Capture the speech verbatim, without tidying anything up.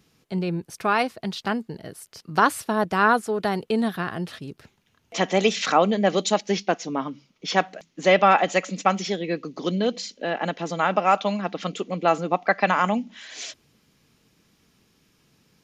in dem Strive entstanden ist. Was war da so dein innerer Antrieb? Tatsächlich Frauen in der Wirtschaft sichtbar zu machen. Ich habe selber als sechsundzwanzigjährige gegründet, äh, eine Personalberatung, hatte von Tuten und Blasen überhaupt gar keine Ahnung.